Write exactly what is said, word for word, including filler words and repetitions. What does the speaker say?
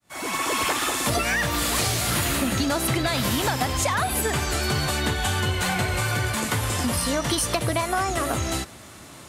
敵の少ない今がチャンス。虫置きしてくれないなら